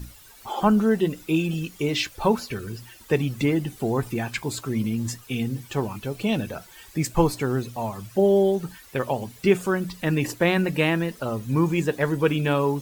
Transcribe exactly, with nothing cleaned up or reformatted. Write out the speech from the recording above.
one hundred eighty-ish posters that he did for theatrical screenings in Toronto, Canada. These posters are bold, they're all different, and they span the gamut of movies that everybody knows,